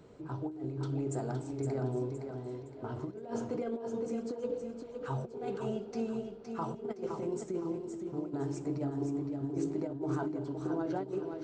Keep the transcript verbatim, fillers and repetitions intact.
ha ho na letho le etsahalang stadium-ong. Marulelo a stadium a botsitswe, ha ho na gate, ha ho na fencing mona stadium-ong. Stadium-ong ha ntse jwale